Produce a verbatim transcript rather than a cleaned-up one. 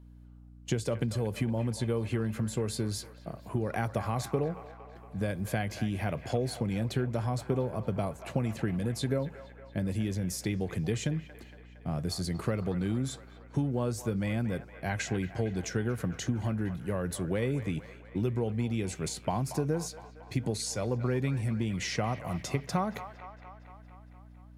Just up until a few moments ago, hearing from sources uh, who are at the hospital that, in fact, he had a pulse when he entered the hospital up about twenty-three minutes ago, and that he is in stable condition. Uh, this is incredible news. Who was the man that actually pulled the trigger from two hundred yards away? The liberal media's response to this? People celebrating him being shot on TikTok?